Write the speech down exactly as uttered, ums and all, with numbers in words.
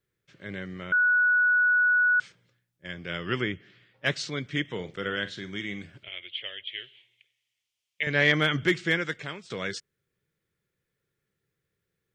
and am uh, and uh, really excellent people that are actually leading uh, the charge here. And I am I'm a big fan of the council. I